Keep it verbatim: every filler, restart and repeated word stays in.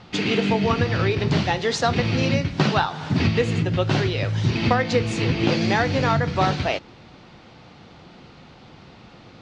A beautiful woman, or even defend yourself if needed? Well, this is the book for you. Barjitsu, the American Art of Bar Play.